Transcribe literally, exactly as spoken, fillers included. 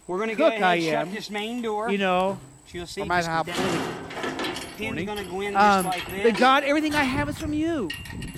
We're going to go ahead and shut this main door. You know, you'll see might have pin's going to go in just um, like this. But God, everything I have is from you.